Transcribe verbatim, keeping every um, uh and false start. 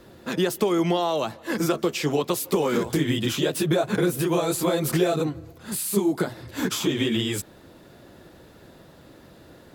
Я стою мало, зато чего-то стою. Ты видишь, я тебя раздеваю своим взглядом. Сука, шевелись.